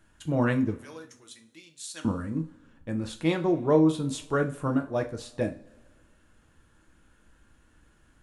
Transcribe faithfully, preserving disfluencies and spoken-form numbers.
This morning, the village was indeed simmering, and the scandal rose and spread from it like a stench.